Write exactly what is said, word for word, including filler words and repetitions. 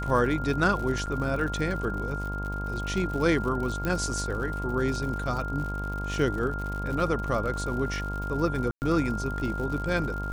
party did not wish the matter tampered with, as cheap labor was necessary for raising cotton, sugar, and other products on which the living of millions of people depended.